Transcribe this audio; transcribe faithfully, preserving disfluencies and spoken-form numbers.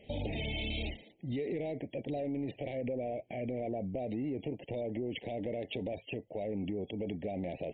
የኢራቅ ጠቅላይ ሚኒስትር ሃይደር አልአባዲ የቱርክ ተዋጊዎች ከሀገራቸው በአስቸኳይ እንዲወጡ በድጋሚ አሳሰቡ